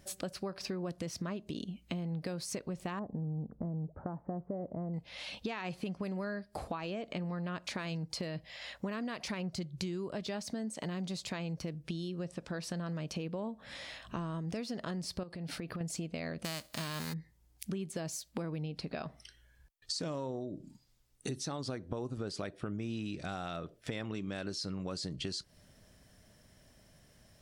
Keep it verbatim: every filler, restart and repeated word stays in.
let's work through what this might be and go sit with that and, and process it. And yeah, I think when we're quiet and we're not trying to, when I'm not trying to do adjustments and I'm just trying to be with the person on my table, um, there's an unspoken frequency there that um, leads us where we need to go. So it sounds like both of us, like for me, uh, family medicine wasn't just